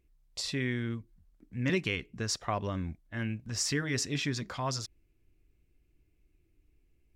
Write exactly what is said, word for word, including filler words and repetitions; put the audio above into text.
to mitigate this problem and the serious issues it causes.